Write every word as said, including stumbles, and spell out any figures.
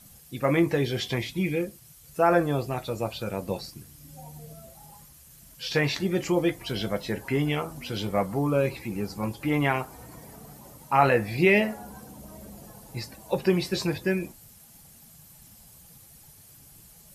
I pamiętaj, że szczęśliwy wcale nie oznacza zawsze radosny. Szczęśliwy człowiek przeżywa cierpienia, przeżywa bóle, chwile zwątpienia, ale wie, jest optymistyczny w tym,